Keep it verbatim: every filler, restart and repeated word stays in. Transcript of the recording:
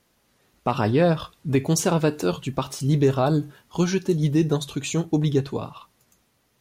Par ailleurs, des conservateurs du Parti libéral rejetaient l'idée d'instruction obligatoire.